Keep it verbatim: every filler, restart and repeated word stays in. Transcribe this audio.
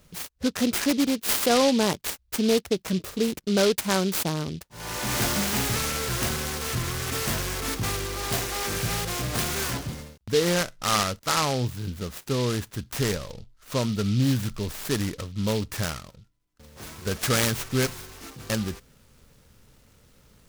who contributed so much to make the complete Motown sound. There are thousands of stories to tell from the musical city of Motown. The transcripts and the